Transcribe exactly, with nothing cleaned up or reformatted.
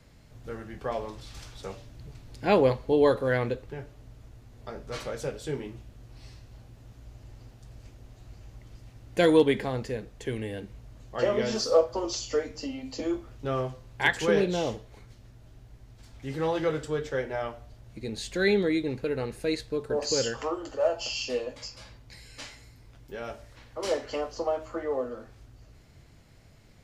there would be problems. So. Oh well, we'll work around it. Yeah, I, that's what I said. Assuming there will be content. Tune in. Are Can't you guys... we just upload straight to YouTube? No. Actually, Twitch. No. You can only go to Twitch right now. You can stream or you can put it on Facebook or well, Twitter. Screw that shit. Yeah. I'm going to cancel my pre-order.